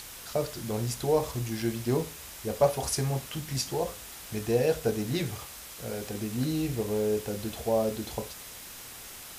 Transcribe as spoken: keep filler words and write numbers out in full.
Craft, dans l'histoire du jeu vidéo, il n'y a pas forcément toute l'histoire, mais derrière, tu as des livres, euh, tu as des livres, euh, tu as deux, trois, deux, trois